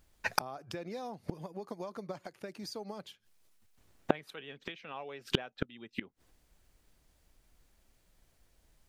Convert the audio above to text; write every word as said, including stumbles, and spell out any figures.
Uh, Danielle, welcome, welcome back. Thank you so much. Thanks for the invitation. Always glad to be with you.